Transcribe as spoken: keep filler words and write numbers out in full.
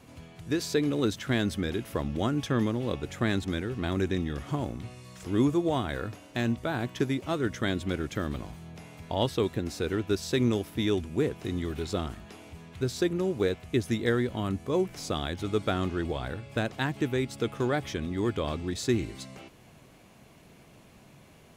This signal is transmitted from one terminal of the transmitter mounted in your home, through the wire, and back to the other transmitter terminal. Also consider the signal field width in your design. The signal width is the area on both sides of the boundary wire that activates the correction your dog receives.